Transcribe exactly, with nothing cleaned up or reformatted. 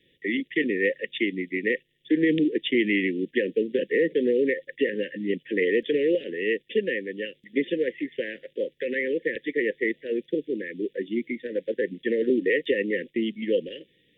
တတိဖြစ်နေတဲ့အခြေအနေတွေနဲ့ဆွေးနွေးမှုအခြေအနေတွေကိုပြန်သုံးသပ်တယ်ကျွန်တော်တို့လည်းအပြန်အမြင်ဖလှယ်တယ်ကျွန်တော်တို့ကလည်းဖြစ်နိုင်တယ်ည national ceasefire တော့တနိုင်ငံလုံးဆိုင်ရာအကြိတ်ခရဆေးစာထုတ်ဖို့နိုင်မှုအရေးကိစ္စနဲ့ပတ်သက်ပြီးကျွန်တော်တို့လည်းကြံ့ကြံ့ပြီးပြီးတော့မှ